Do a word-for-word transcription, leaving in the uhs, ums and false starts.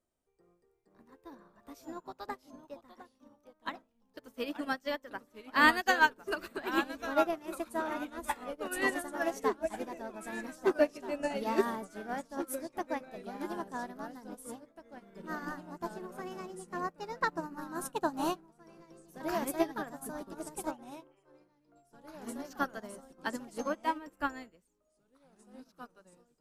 あなたは私のことだけ見てた。あれちょっとセリフ間違っちゃった。あなたはそこだけ。これで面接終わります。お疲れ様でした。ありがとうございました。いやー、自分と作った声ってみんなにも変わるもんなんですね。ああ、私もそれなりに変わってるんだと思いますけどね。それは最後からそう言ってくださいね。楽しかったです。あ、でも地声ってあんまり使わないです。楽しかったです。